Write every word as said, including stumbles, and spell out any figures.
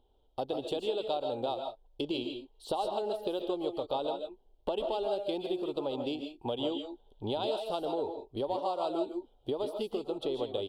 అతని చర్యల కారణంగా ఇది సాధారణ స్థిరత్వం యొక్క కాలం, పరిపాలన కేంద్రీకృతమైంది మరియు న్యాయస్థానము వ్యవహారాలు వ్యవస్థీకృతం చేయబడ్డాయి.